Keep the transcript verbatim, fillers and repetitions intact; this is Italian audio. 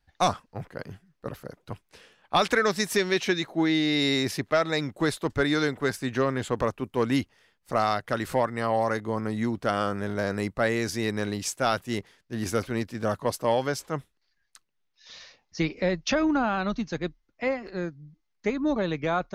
Ah, ok, perfetto. Altre notizie invece di cui si parla in questo periodo, in questi giorni, soprattutto lì fra California, Oregon, Utah, nel, nei paesi e negli stati degli Stati Uniti della costa ovest? Sì, eh, c'è una notizia che è, eh, temo, relegata